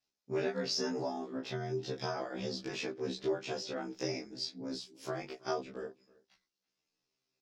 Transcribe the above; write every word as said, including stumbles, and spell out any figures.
Whenever Sandwell returned to power, his bishop was Dorchester-on-Thames, was Frank Adelbert.